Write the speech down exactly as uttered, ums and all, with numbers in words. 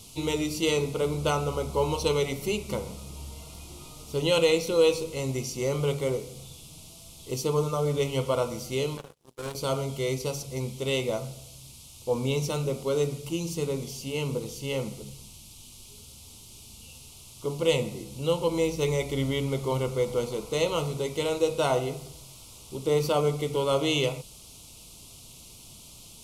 me diciendo, preguntándome cómo se verifican. Señores, eso es en diciembre, que ese bono navideño para diciembre. Ustedes saben que esas entregas comienzan después del quince de diciembre siempre. ¿Comprende? No comiencen a escribirme con respecto a ese tema. Si ustedes quieren detalles, ustedes saben que todavía